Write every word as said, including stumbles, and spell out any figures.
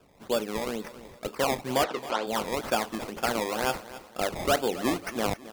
flooding warnings across much of Taiwan or southeastern China last uh, several weeks now.